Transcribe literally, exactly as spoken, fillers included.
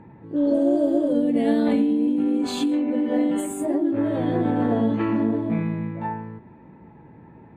ونعيش بلا سماح.